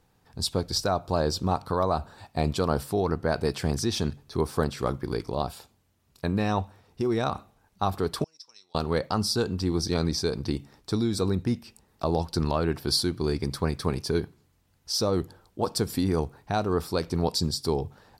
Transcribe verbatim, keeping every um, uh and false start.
and spoke to star players Mark Corella and John O'Ford about their transition to a French rugby league life. And now, here we are, after a twenty twenty-one where uncertainty was the only certainty, Toulouse Olympique are locked and loaded for Super League in twenty twenty-two. So, what to feel, how to reflect, and what's in store?